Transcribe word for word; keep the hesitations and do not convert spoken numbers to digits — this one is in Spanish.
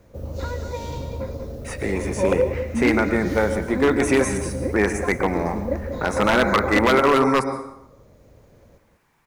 Sí, sí, sí, sí, no tiene todo sentido. Creo que sí es este como razonable porque igual luego unos